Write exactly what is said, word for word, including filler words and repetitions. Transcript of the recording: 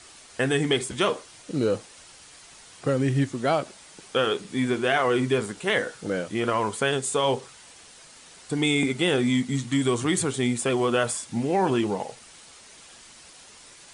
and then he makes the joke. Yeah. Apparently he forgot. Uh, either that or he doesn't care. Yeah. You know what I'm saying? So, to me, again, you, you do those research and you say, well, that's morally wrong.